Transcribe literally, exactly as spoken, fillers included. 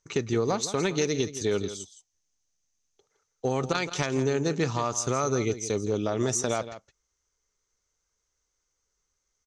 ediyorlar, sonra geri getiriyoruz. Oradan kendilerine bir hatıra da getirebilirler. Mesela